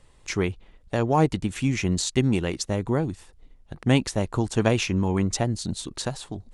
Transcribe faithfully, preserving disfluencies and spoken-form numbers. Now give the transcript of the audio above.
tree, their wider diffusion stimulates their growth and makes their cultivation more intense and successful.